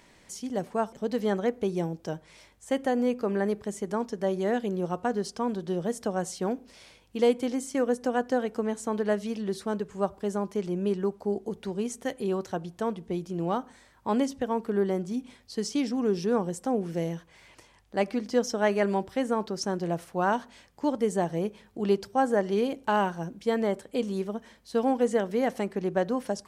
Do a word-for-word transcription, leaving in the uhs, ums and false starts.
Si la foire redeviendrait payante. Cette année, comme l'année précédente d'ailleurs, il n'y aura pas de stand de restauration. Il a été laissé aux restaurateurs et commerçants de la ville le soin de pouvoir présenter les mets locaux aux touristes et autres habitants du Pays d'Innois, en espérant que le lundi, ceux-ci jouent le jeu en restant ouverts. La culture sera également présente au sein de la foire, cour des arrêts, où les trois allées, art, bien-être et livres, seront réservées afin que les badauds fassent